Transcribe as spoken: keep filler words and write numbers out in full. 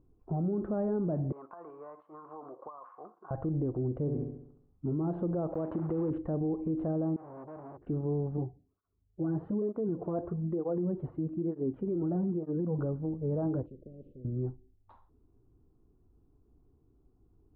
Omuntu ayambadde empale eya kyenvu omukwafu atudde ku ntebe. Mu maaso ge akwatiddewo ekitabo ekya langi kivuuvu. Wansi w'entebe kw'atudde waliwo ekisiikirize ekiri mu langi enzirugavu era nga kikwafu nnyo.